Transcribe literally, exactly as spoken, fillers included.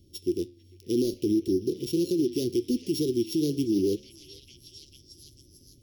È morto YouTube e sono caduti anche tutti i servizi del di Google.